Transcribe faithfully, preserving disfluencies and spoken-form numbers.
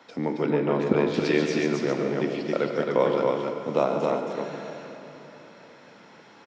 Siamo con le nostre esigenze, dobbiamo modificare qualcosa o d'altro.